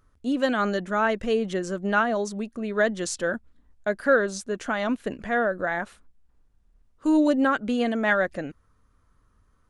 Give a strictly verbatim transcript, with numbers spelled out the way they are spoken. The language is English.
Even on the dry pages of Niles' Weekly Register occurs the triumphant paragraph, "Who would not be an American?"